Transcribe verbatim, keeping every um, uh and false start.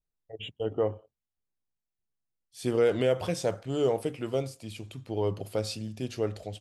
Je suis d'accord. C'est vrai, mais après, ça peut. En fait, le van, c'était surtout pour, euh, pour faciliter, tu vois, le transport.